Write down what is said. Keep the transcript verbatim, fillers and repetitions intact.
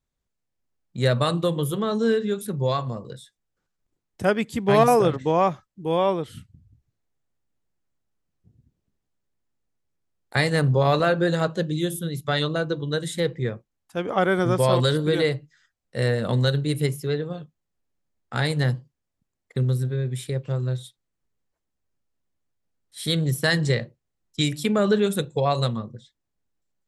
Yaban domuzu mu alır yoksa boğa mı alır? Tabii ki boğa Hangisi daha alır. güçlü? Boğa. Boğa alır. Aynen boğalar böyle, hatta biliyorsun İspanyollar da bunları şey yapıyor. Tabii arenada Boğaları savaştırıyor. böyle e, onların bir festivali var. Aynen. Kırmızı böyle bir şey yaparlar. Şimdi sence tilki mi alır yoksa koala mı alır?